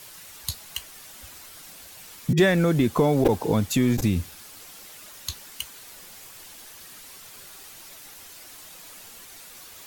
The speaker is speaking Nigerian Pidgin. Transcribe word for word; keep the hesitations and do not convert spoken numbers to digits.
Jane no dey come work on Tuesday.